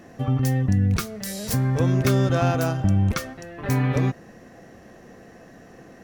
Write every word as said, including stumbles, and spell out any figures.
Boom, do, da, da.